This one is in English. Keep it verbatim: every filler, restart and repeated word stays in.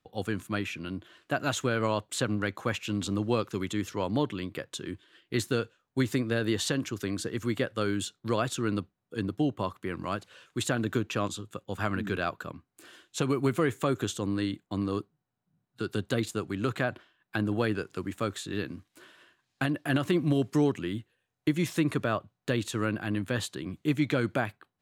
of information. And that, that's where our seven red questions and the work that we do through our modelling get to, is that we think they're the essential things that if we get those right or in the in the ballpark of being right, we stand a good chance of, of having a good outcome. So we're, we're very focused on the on the, the the data that we look at and the way that, that we focus it in. And and I think more broadly, if you think about data and, and investing, if you go back